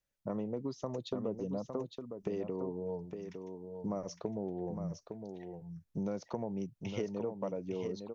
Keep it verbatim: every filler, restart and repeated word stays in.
A mí me gusta mucho A el mí me gusta vallenato, mucho el vallenato, pero pero más como, más como, no es como mi no es género como mi para yo género